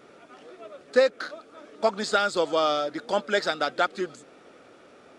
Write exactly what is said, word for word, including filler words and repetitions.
take cognizance of uh, the complex and adaptive